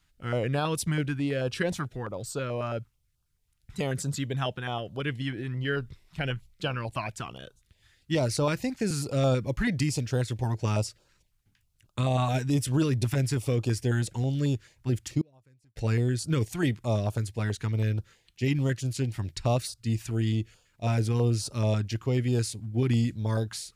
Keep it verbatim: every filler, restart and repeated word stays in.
All right, now let's move to the uh, transfer portal. So, uh, Terrence, since you've been helping out, what have you, in your kind of general thoughts on it? Yeah, so I think this is uh, a pretty decent transfer portal class. Uh, it's really defensive focused. There's only, I believe, two offensive players. No, three uh, offensive players coming in. Jaden Richardson from Tufts, D three, uh, as well as uh, Jaquavius Woody Marks